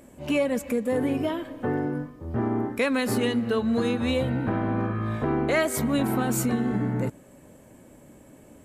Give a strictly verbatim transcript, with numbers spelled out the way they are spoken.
¿Quieres que te diga que me siento muy bien? Es muy fácil